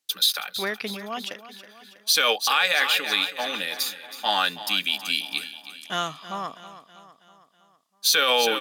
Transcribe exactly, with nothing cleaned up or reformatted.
Christmas time. Where can you watch it? So I actually own it on D V D. Uh-huh. So